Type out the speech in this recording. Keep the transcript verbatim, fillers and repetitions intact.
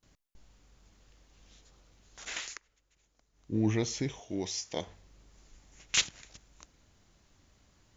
ужасы хоста